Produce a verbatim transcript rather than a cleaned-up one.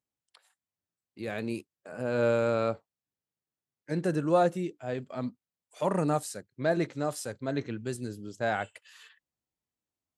يعني آآ أنت دلوقتي هيبقى م حُر نَفْسك، مالك نَفْسك، مالك الbusiness بتاعك.